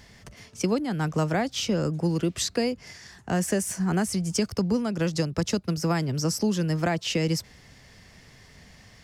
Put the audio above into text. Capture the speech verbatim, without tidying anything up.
Сегодня она главврач Гулрыпшской СС. Она среди тех, кто был награжден почетным званием «Заслуженный врач республики».